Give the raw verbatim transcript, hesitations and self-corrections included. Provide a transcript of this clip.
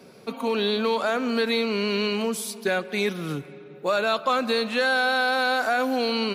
كل أمر مستقر ولقد جاءهم